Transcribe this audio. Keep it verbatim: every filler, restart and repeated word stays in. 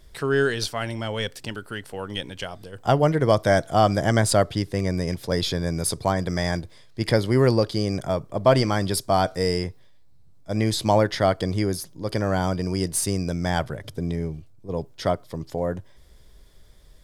career is finding my way up to Kimber Creek Ford and getting a job there. I wondered about that, um, the M S R P thing and the inflation and the supply and demand, because we were looking, uh, a buddy of mine just bought a a new smaller truck, and he was looking around, and we had seen the Maverick, the new little truck from Ford.